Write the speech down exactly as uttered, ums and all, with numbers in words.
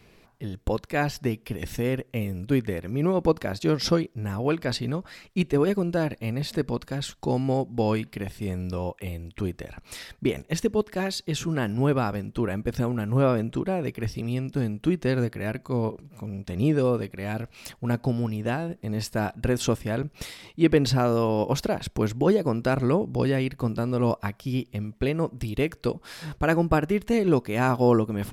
el podcast de Crecer en Twitter. Mi nuevo podcast, yo soy Nahuel Casino y te voy a contar en este podcast cómo voy creciendo en Twitter. Bien, este podcast es una nueva aventura, he empezado una nueva aventura de crecimiento en Twitter, de crear co- contenido, de crear una comunidad en esta red social y he pensado, ostras, pues voy a contarlo, voy a ir contándolo aquí en pleno directo para compartirte lo que hago, lo que me